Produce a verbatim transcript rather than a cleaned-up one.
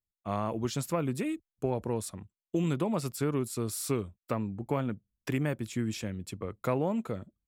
А у большинства людей по опросам умный дом ассоциируется с там буквально тремя-пятью вещами, типа колонка,